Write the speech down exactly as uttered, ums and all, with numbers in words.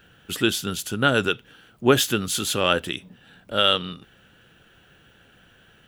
listeners to know that Western society um,